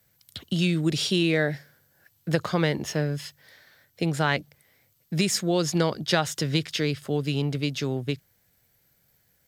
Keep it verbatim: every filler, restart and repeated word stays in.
you would hear the comments of things like, this was not just a victory for the individual victim.